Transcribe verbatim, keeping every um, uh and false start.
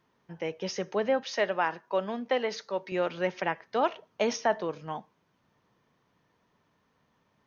que se puede observar con un telescopio refractor es Saturno.